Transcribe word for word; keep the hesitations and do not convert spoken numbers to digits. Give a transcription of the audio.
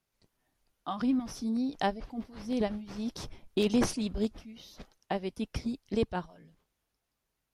Henry Mancini avait composé la musique et Leslie Bricusse avait écrit les paroles.